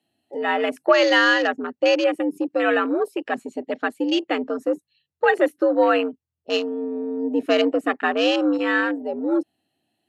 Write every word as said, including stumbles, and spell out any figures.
la, la escuela, las materias en sí, pero la música sí se te facilita. Entonces, pues estuvo en, en diferentes academias de música.